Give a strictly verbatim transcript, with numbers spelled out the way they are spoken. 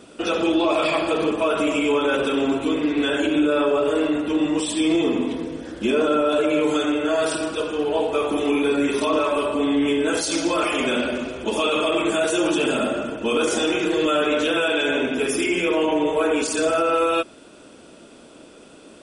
اتقوا الله حق تقاته ولا تموتن إلا وأنتم مسلمون. يا أيها الناس اتقوا ربكم الذي خلقكم من نفس واحدة وخلق منها زوجها وبث منهما رجالا كثيرا ونساء